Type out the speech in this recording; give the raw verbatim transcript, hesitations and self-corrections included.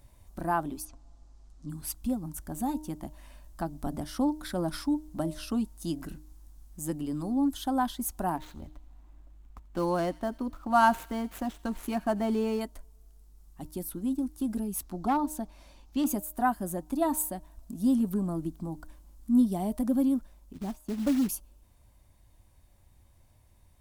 «Правлюсь». Не успел он сказать это, как подошел к шалашу большой тигр. Заглянул он в шалаш и спрашивает: «Кто это тут хвастается, что всех одолеет?» Отец увидел тигра, испугался, весь от страха затрясся, еле вымолвить мог: «Не я это говорил, я всех боюсь».